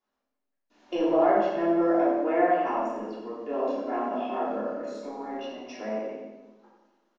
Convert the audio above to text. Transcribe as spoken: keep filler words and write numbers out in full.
A large number of warehouses were built around the harbour for storage and trade.